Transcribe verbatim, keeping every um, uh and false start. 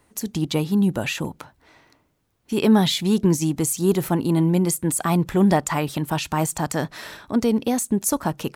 zu D J hinüberschob. Wie immer schwiegen sie, bis jede von ihnen mindestens ein Plunderteilchen verspeist hatte und den ersten Zuckerkick